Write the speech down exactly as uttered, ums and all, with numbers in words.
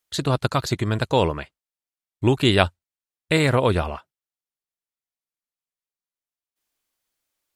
kaksituhattakaksikymmentäkolme. Lukija Eero Ojala.